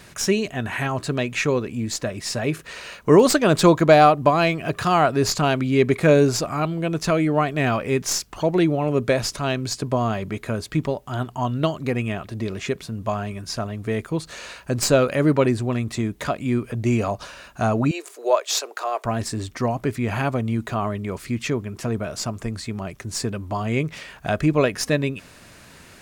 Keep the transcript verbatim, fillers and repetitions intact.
and how to make sure that you stay safe. We're also going to talk about buying a car at this time of year, because I'm going to tell you right now, it's probably one of the best times to buy, because people are, are not getting out to dealerships and buying and selling vehicles, and so everybody's willing to cut you a deal. Uh, we've watched some car prices drop. If you have a new car in your future, we're going to tell you about some things you might consider buying. Uh, people are extending